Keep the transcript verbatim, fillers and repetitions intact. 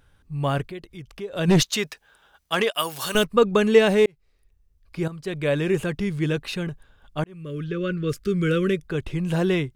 Market इतके अनिश्चित आणि आव्हानात्मक बनले आहे की आमच्या गॅलरीसाठी विलक्षण आणि मौल्यवान वस्तू मिळवणे कठीण झालेय.